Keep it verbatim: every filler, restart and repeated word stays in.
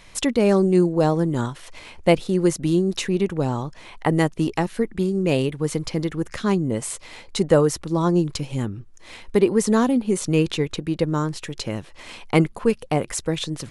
Mister Dale knew well enough that he was being treated well and that the effort being made was intended with kindness to those belonging to him. But it was not in his nature to be demonstrative and quick at expressions of